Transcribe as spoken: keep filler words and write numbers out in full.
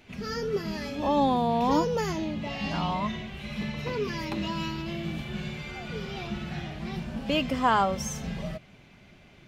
Come on. Oh. Come on, Dad. No. Come on, Dad. Big house.